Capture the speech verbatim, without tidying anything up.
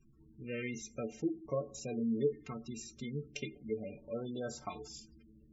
There is a food court selling red tortoise steamed cake behind Aurelia's house.